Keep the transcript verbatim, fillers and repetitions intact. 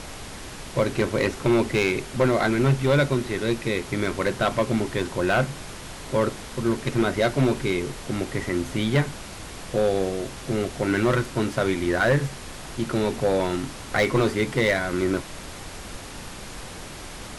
porque es como que, bueno, al menos yo la considero de que mi mejor etapa como que escolar, por, por lo que se me hacía como que, como que sencilla, o como con menos responsabilidades, y como con, ahí conocí que a mis